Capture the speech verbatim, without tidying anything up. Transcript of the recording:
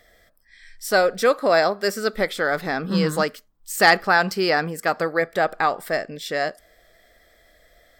So Joe Coyle, this is a picture of him. He mm-hmm. is like sad clown T M. He's got the ripped up outfit and shit.